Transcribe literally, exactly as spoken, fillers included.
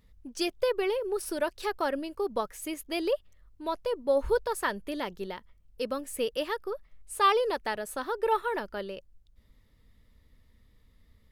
ଯେତେବେଳେ ମୁଁ ସୁରକ୍ଷାକର୍ମୀଙ୍କୁ ବକ୍ସିସ୍ ଦେଲି, ମୋତେ ବହୁତ ଶାନ୍ତି ଲାଗିଲା ଏବଂ ସେ ଏହାକୁ ଶାଳୀନତାର ସହ ଗ୍ରହଣ କଲେ।